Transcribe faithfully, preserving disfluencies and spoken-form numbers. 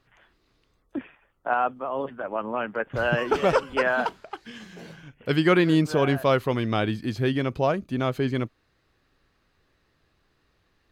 Uh, but I'll leave that one alone. But uh, yeah, yeah. Have you got any inside uh, info from him, mate? Is, is he going to play? Do you know if he's going to?